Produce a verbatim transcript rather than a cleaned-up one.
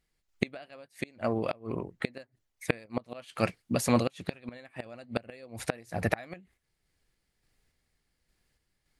في بقى غابات فين أو أو كده في مدغشقر، بس مدغشقر مليانة حيوانات برية ومفترسة، هتتعامل؟